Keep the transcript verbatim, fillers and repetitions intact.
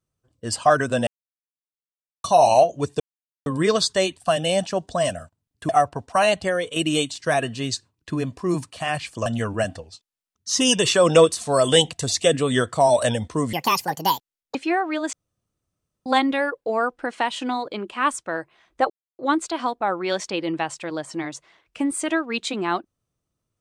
is harder than ever. Call with the Real Estate Financial Planner to our proprietary eighty-eight strategies to improve cash flow on your rentals. See the show notes for a link to schedule your call and improve your cash flow today. If you're a real estate lender or professional in Casper that wants to help our real estate investor listeners, consider reaching out